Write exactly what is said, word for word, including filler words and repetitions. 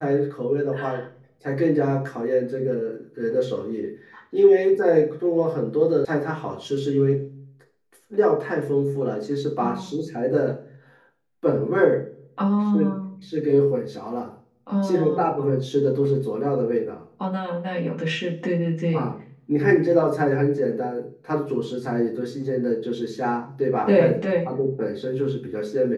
菜口味的话，才更加考验这个人的手艺。因为在中国很多的菜它好吃，是因为料太丰富了，其实把食材的本味儿是哦是给混淆了。现在大部分哦吃的都是佐料的味道。哦，那那有的是，对对对啊，你看你这道菜很简单，它的主食材也都新鲜的，就是虾，对吧？那对对它的本身就是比较鲜美